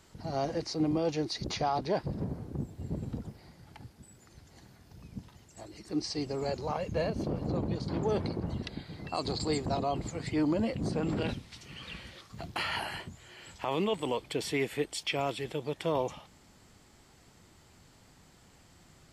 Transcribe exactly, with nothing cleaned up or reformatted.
Uh, it's an emergency charger. And you can see the red light there, so it's obviously working. I'll just leave that on for a few minutes and uh, have another look to see if it's charged it up at all.